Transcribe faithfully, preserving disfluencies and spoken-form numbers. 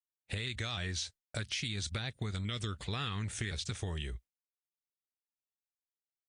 Hey guys, Achi is back with another clown fiesta for you.